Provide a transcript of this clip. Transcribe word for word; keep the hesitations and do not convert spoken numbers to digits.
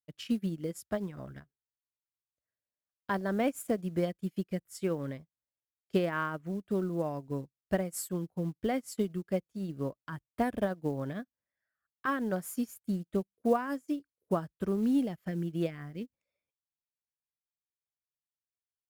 civile spagnola. Alla messa di beatificazione, che ha avuto luogo presso un complesso educativo a Tarragona, hanno assistito quasi quattromila familiari